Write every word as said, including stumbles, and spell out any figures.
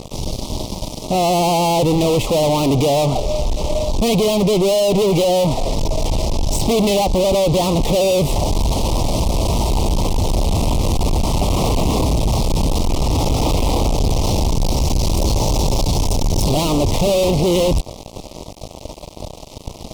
Uh, I didn't know which way I wanted to go. I'm gonna get on the big road, here we go. Speeding it up a little down the curve. Down the curve here.